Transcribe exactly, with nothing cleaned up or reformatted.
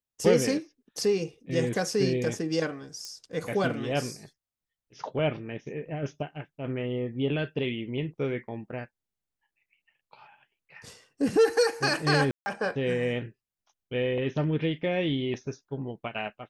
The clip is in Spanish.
Sí, sí, Jueves. sí, ya es casi, Este, casi viernes. Es casi jueves. viernes. Es jueves. eh, Hasta, hasta me di el atrevimiento de comprar alcohólica. Eh, Este, eh, está muy rica y es así como para, para